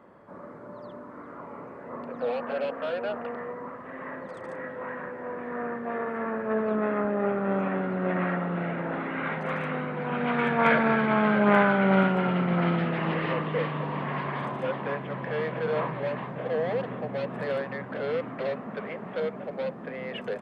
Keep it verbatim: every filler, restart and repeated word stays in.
Formatie eine Körper, der intern Formatie